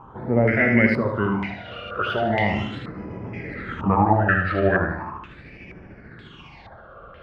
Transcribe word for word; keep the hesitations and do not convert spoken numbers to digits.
that I've had myself in for so long, and I'm really enjoying.